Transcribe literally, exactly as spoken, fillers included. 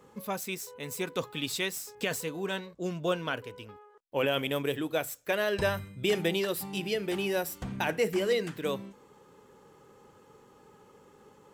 énfasis en ciertos clichés que aseguran un buen marketing. Hola, mi nombre es Lucas Canalda, bienvenidos y bienvenidas a Desde Adentro.